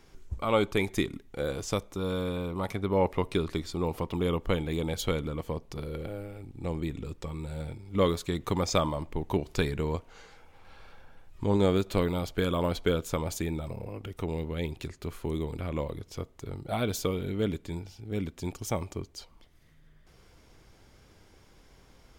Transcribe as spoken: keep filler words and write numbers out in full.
han har ju tänkt till. Eh, så att eh, man kan inte bara plocka ut liksom någon för att de leder poänglägen i S H L eller för att eh, någon vill, utan eh, laget ska komma samman på kort tid, och många av uttagna spelarna har spelat tillsammans innan, och det kommer att vara enkelt att få igång det här laget. Så att, ja, det ser väldigt, väldigt intressant ut.